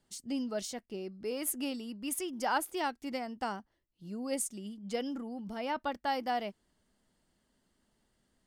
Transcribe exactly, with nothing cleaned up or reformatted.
ವರ್ಷದಿಂದ್ ವರ್ಷಕ್ಕೆ ಬೇಸ್ಗೆಲಿ ಬಿಸಿ ಜಾಸ್ತಿ ಆಗ್ತಿದೆ ಅಂತ ಯು.ಎಸ್.ಲಿ ಜನ್ರು ಭಯ ಪಡ್ತಾ ಇದಾರೆ.